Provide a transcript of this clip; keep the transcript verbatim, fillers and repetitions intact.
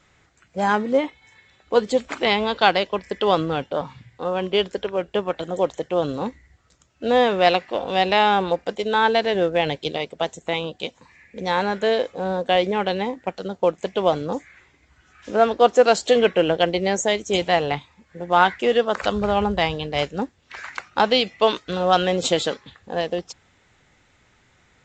രാവിലെ പൊതിച്ചെടുത്ത് തേങ്ങ കടയിൽ കൊടുത്തിട്ട് വന്നു കേട്ടോ. വണ്ടി എടുത്തിട്ട് പോയിട്ട് പെട്ടെന്ന് കൊടുത്തിട്ട് വന്നു. ഇന്ന് വില വില മുപ്പത്തിനാലര രൂപയാണ് കിലോയ്ക്ക് പച്ചത്തേങ്ങയ്ക്ക്. ഞാനത് കഴിഞ്ഞ ഉടനെ പെട്ടെന്ന് കൊടുത്തിട്ട് വന്നു. ഇപ്പോൾ നമുക്ക് കുറച്ച് റെസ്റ്റും കിട്ടുമല്ലോ, കണ്ടിന്യൂസ് ആയിട്ട് ചെയ്തതല്ലേ. അപ്പോൾ ബാക്കി ഒരു പത്തൊമ്പതോളം തേങ്ങ ഉണ്ടായിരുന്നു. അത് ഇപ്പം വന്നതിന് ശേഷം, അതായത്